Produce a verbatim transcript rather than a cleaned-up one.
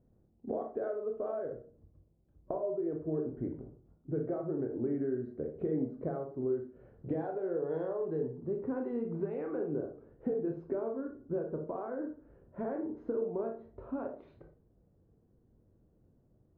walked out of the fire. All the important people, the government leaders, the king's counselors, gathered around and they kind of examined them and discovered that the fire hadn't so much touched